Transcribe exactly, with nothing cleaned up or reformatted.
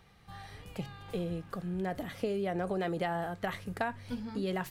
que, eh, con una tragedia, ¿no? Con una mirada trágica, uh-huh. y el